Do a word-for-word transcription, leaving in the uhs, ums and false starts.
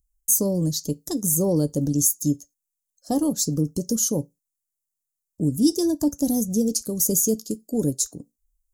солнышке, как золото блестит. Хороший был петушок. Увидела как-то раз девочка у соседки курочку.